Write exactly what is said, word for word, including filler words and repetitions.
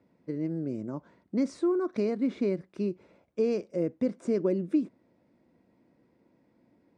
nemmeno nessuno che ricerchi e eh, persegua il vizio